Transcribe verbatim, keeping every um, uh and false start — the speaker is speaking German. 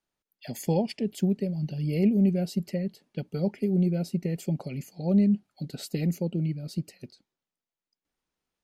Er forschte zudem an der Yale-Universität, der Berkeley-Universität von Kalifornien und der Stanford-Universität.